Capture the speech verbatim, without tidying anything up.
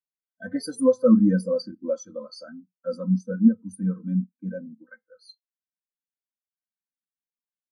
Aquestes dues teories de la circulació de la sang es demostraria posteriorment que eren incorrectes.